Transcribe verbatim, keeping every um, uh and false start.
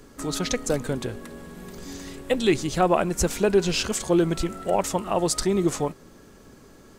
wo es versteckt sein könnte. Endlich! Ich habe eine zerfledderte Schriftrolle mit dem Ort von Avos Träne gefunden.